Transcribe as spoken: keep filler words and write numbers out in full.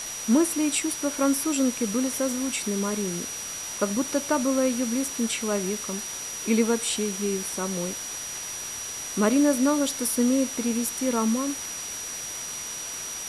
Мысли и чувства француженки были созвучны Марине, как будто та была ее близким человеком или вообще ею самой. Марина знала, что сумеет перевести роман